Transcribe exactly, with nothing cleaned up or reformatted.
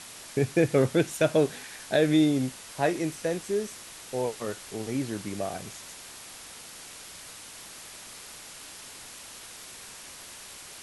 So, I mean, heightened senses or laser beam eyes?